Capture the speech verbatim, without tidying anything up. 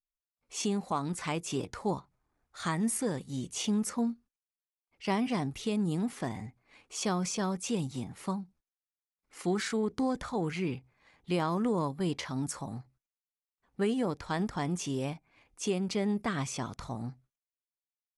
新黄才解脱，寒色已青葱。冉冉偏凝粉，萧萧渐引风。扶疏多透日，寥落未成丛。唯有团团结，坚贞大小同。